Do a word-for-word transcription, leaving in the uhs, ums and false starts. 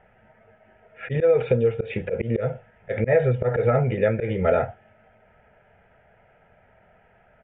Filla dels senyors de Ciutadilla, Agnès es va casar amb Guillem de Guimerà.